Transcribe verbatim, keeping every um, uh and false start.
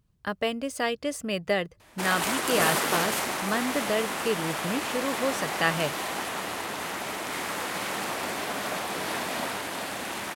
Appendicitis में दर्द नाभि के आसपास मंद दर्द के रूप में शुरू हो सकता है।